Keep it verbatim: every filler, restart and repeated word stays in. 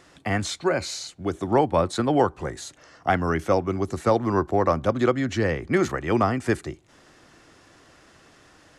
and stress with the robots in the workplace. I'm Murray Feldman with the Feldman Report on W W J News Radio nine fifty.